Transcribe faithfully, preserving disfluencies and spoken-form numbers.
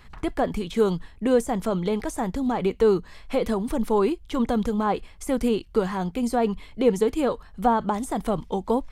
tiếp cận thị trường, đưa sản phẩm lên các sàn thương mại điện tử, hệ thống phân phối, trung tâm thương mại, siêu thị, cửa hàng kinh doanh, điểm giới thiệu và bán sản phẩm ô cốp.